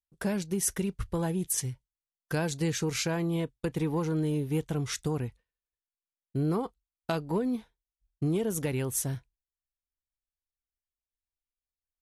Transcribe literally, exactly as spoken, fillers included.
Каждый скрип половицы, каждое шуршание, потревоженные ветром шторы. Но огонь не разгорелся.